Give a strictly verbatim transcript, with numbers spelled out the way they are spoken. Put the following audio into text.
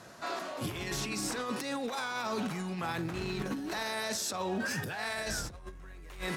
Yeah, she's something wild, you might need a lasso, lasso, bring it in